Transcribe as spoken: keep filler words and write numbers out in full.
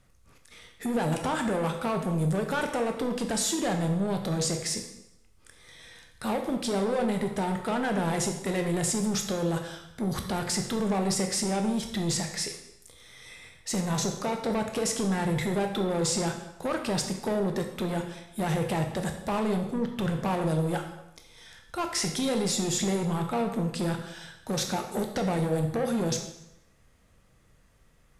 Hyvällä tahdolla kaupungin voi kartalla tulkita sydämen muotoiseksi. Kaupunkia luonnehditaan Kanadaa esittelevillä sivustoilla puhtaaksi, turvalliseksi ja viihtyisäksi. Sen asukkaat ovat keskimäärin hyvätuloisia, korkeasti koulutettuja ja he käyttävät paljon kulttuuripalveluja. Kaksikielisyys leimaa kaupunkia, koska Ottavajoen pohjois